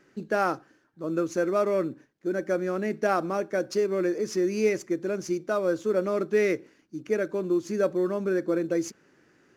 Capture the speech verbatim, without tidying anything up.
donde observaron que una camioneta marca Chevrolet ese diez que transitaba de sur a norte y que era conducida por un hombre de cuarenta y cinco